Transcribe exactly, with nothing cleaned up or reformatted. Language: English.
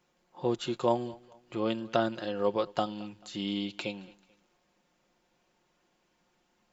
Ho Chee Kong, Joel Tan and Robert Tan Jee Keng.